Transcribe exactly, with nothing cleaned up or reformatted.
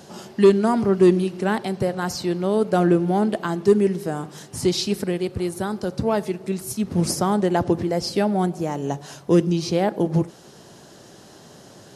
le nombre de migrants internationaux dans le monde en deux mille vingt. Ce chiffre représente trois virgule six pour cent de la population mondiale. Au Niger, au Burkina